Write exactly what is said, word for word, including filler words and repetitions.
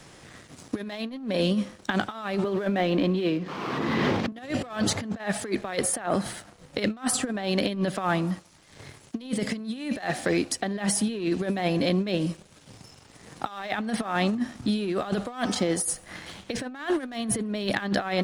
Remain in me, and I will remain in you. No branch can bear fruit by itself. It must remain in the vine. Neither can you bear fruit unless you remain in me. I am the vine, you are the branches. If a man remains in me and I in